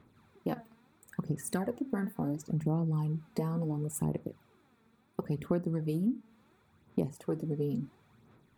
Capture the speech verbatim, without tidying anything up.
Yep. Okay, start at the burnt forest and draw a line down along the side of it. Okay, toward the ravine? Yes, toward the ravine.